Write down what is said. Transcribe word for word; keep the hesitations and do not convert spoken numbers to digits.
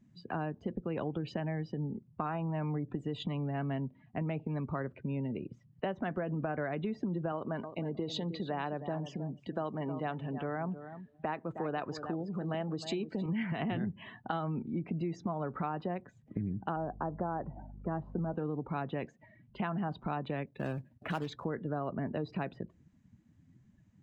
uh, typically older centers, and buying them, repositioning them, and, and making them part of communities. That's my bread and butter. I do some development in addition to that. I've done some development in downtown Durham, back before that was cool, when land was cheap and, and um, you could do smaller projects. Mm-hmm. uh, I've got, gosh, some other little projects, townhouse project, uh, cottage court development, those types of